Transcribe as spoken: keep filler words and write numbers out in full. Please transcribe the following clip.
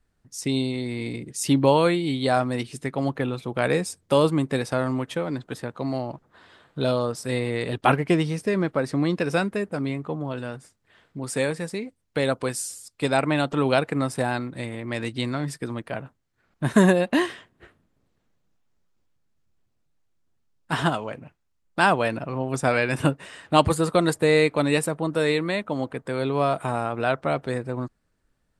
Sí, sí voy y ya me dijiste como que los lugares, todos me interesaron mucho, en especial como los, eh, el parque que dijiste me pareció muy interesante, también como los museos y así, pero pues quedarme en otro lugar que no sean eh, Medellín, ¿no? Es que es muy caro. Ah, bueno. Ah, bueno, vamos a ver. Entonces. No, pues entonces cuando esté, cuando ya esté a punto de irme, como que te vuelvo a, a hablar para pedirte